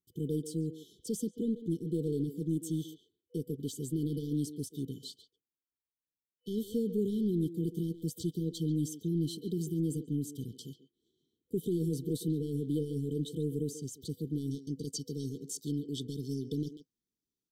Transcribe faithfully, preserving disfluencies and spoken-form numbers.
prodejců, co se promptně objevili na chodnících, jako když se z nenadání spustí déšť. Alfio Burano několikrát postříkal čelní sklo, než odevzdaně zapnul stěrače. Kufr jeho z brosunového bílého Range Roveru se z přechodného antracitového odstínu už barvil do mat.